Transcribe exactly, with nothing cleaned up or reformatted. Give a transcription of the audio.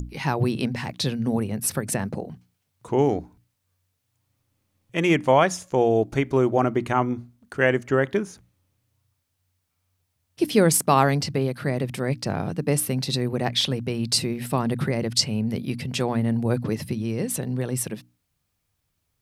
how we impacted an audience, for example. Cool. Any advice for people who want to become creative directors? If you're aspiring to be a creative director, the best thing to do would actually be to find a creative team that you can join and work with for years and really sort of